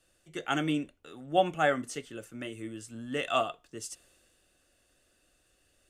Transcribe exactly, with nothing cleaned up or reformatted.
And I mean, one player in particular for me who was lit up this